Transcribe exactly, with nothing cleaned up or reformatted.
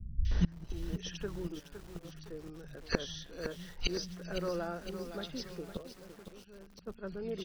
I szczególnie w tym też jest rola macierzystwa. Co prawda mieli